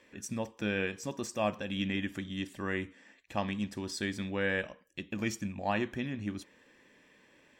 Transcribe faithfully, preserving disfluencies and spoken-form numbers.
It's not the it's not the start that he needed for year three, coming into a season where, at least in my opinion, he was